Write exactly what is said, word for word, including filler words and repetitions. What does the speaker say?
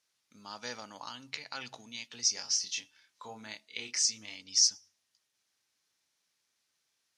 Ma avevano anche alcuni ecclesiastici, come Eiximenis.